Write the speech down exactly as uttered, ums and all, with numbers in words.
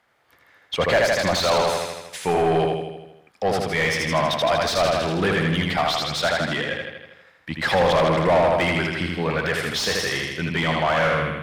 So I kept it to myself for ultimately eighteen months, but I decided to live in Newcastle in second year because I would rather be with people in a different city than be on my own